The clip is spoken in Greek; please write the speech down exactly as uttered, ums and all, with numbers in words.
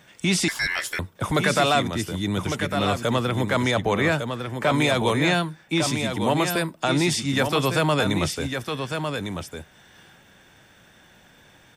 Ήσυχοι είμαστε. Έχουμε Ήσυχοι καταλάβει είμαστε. τι έχει γίνει με το συγκεκριμένο θέμα. Δεν έχουμε καμία απορία, καμία αγωνία. Ήσυχοι κοιμόμαστε. Ανήσυχοι για αυτό το θέμα δεν είμαστε.